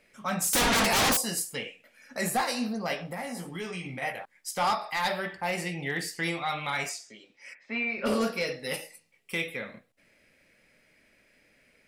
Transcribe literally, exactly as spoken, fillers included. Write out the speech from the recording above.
on someone else's thing. Is that even like, that is really meta. Stop advertising your stream on my stream. See, look at this. Kick him.